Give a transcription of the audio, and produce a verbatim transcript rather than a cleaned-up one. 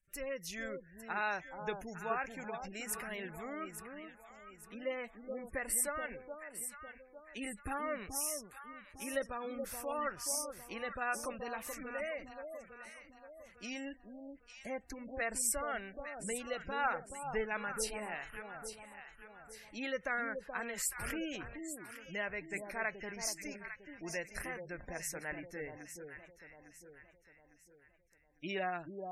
T'es Dieu a de pouvoir qu'il utilise quand il veut. Il est une personne. Il pense. Il n'est pas une force. Il n'est pas comme de la fumée. Il est une personne, mais il n'est pas de la matière. Il est un, un esprit, mais avec des caractéristiques ou des traits de personnalité. Il a